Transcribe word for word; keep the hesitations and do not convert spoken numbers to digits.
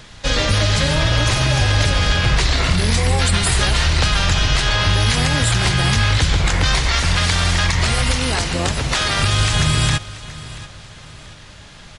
Bienvenue à bord.